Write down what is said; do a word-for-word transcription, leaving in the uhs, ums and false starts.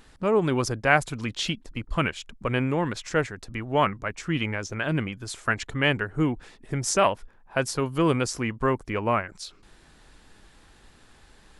Not only was a dastardly cheat to be punished, but an enormous treasure to be won by treating as an enemy this French commander who, himself, had so villainously broke the alliance.